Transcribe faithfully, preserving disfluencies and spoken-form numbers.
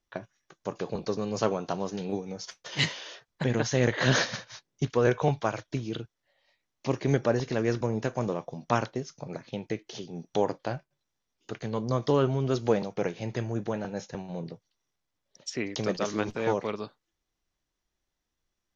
porque juntos no nos aguantamos ningunos, pero cerca y poder compartir, porque me parece que la vida es bonita cuando la compartes con la gente que importa, porque no, no todo el mundo es bueno, pero hay gente muy buena en este mundo. Sí, que totalmente de acuerdo.